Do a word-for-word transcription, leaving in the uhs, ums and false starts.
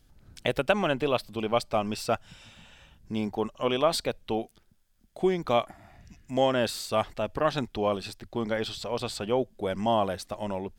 Että tämmöinen tilasto tuli vastaan, missä niin kun oli laskettu, kuinka monessa tai prosentuaalisesti kuinka isossa osassa joukkueen maaleista on ollut